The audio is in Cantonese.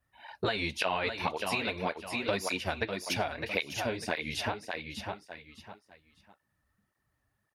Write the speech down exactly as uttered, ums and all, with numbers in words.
例如在投資領域對市場的長期趨勢預測。